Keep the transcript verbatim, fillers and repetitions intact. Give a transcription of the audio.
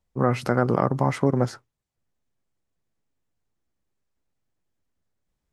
بروح اشتغل اربع شهور مثلا.